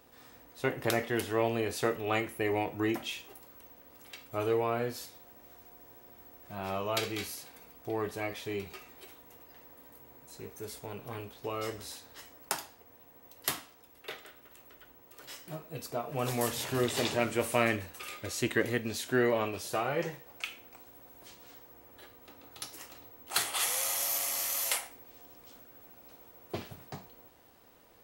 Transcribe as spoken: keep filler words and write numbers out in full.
Certain connectors are only a certain length, they won't reach otherwise. Uh, a lot of these boards actually, let's see if this one unplugs. Oh, it's got one more screw. Sometimes you'll find a secret hidden screw on the side.